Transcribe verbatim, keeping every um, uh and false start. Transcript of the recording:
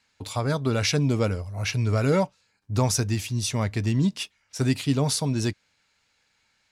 au travers de la chaîne de valeur. Alors, la chaîne de valeur, dans sa définition académique, ça décrit l'ensemble des activités